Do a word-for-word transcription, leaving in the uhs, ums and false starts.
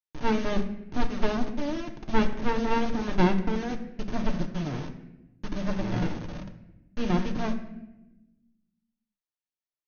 And then eventually, my comrades and the bystanders, because of the fear, because of the fear, you know, because